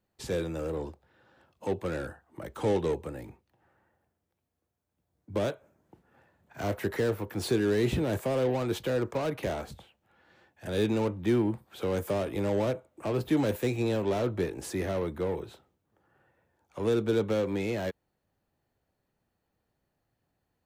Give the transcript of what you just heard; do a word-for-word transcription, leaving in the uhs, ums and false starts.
said in the little opener, my cold opening. But after careful consideration, I thought I wanted to start a podcast. And I didn't know what to do, so I thought, you know what? I'll just do my thinking out loud bit and see how it goes. A little bit about me. I